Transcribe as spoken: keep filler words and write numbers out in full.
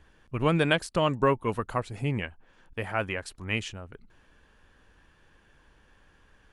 But when the next dawn broke over Cartagena, they had the explanation of it.